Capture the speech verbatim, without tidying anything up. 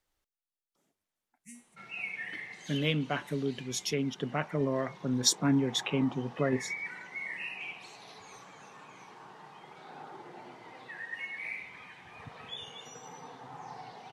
The name Bacolod was changed to Bacolor when the Spaniards came to the place.